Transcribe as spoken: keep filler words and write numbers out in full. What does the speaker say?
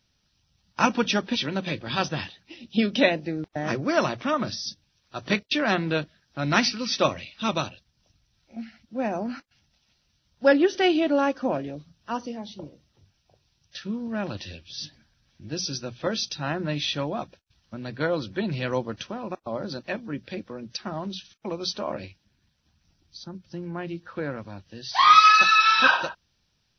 I'll put your picture in the paper. How's that? You can't do that. I will, I promise. A picture and a, a nice little story. How about it? Well, well, you stay here till I call you. I'll see how she is. Two relatives. This is the first time they show up, when the girl's been here over twelve hours and every paper in town's full of the story. Something mighty queer about this. What the...